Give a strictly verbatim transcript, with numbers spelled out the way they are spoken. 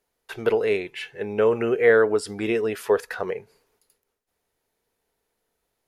middle age, and no new heir was immediately forthcoming.